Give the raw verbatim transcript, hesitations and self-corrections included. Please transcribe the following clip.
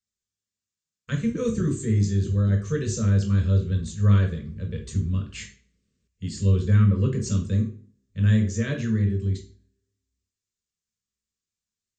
I can go through phases where I criticize my husband's driving a bit too much. He slows down to look at something, and I exaggeratedly